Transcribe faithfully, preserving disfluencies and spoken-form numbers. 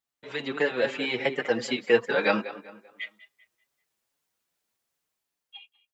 فيديو كده بيبقى فيه حتّة تمثيل كده بتبقى جامدة.